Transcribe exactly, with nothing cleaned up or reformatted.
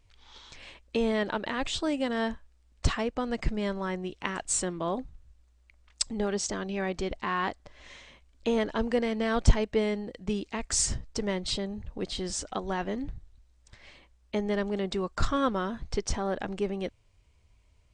And I'm actually going to type on the command line the at symbol. Notice down here I did at. And I'm going to now type in the x dimension, which is eleven. And then I'm going to do a comma to tell it I'm giving it